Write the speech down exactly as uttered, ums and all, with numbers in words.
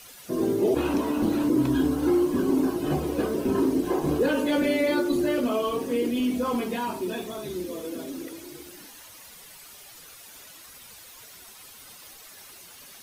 Jag ska be att du stämma upp i vis om en gaffel. Det är fan ingen bra det där.